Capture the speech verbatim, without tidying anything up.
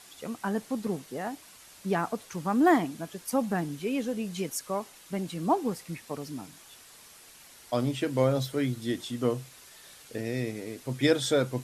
ale po drugie ja odczuwam lęk. Znaczy, co będzie, jeżeli dziecko będzie mogło z kimś porozmawiać? Oni się boją swoich dzieci, bo yy, po pierwsze, po